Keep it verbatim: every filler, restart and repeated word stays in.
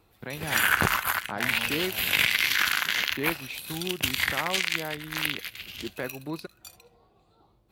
treinar. Aí ah, chego, chego, estudo e tal, e aí eu pego o busão.